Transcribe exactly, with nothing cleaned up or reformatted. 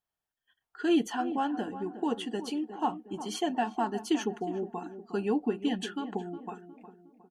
可以参观的有过去的金矿以及现代化的技术博物馆和有轨电车博物馆。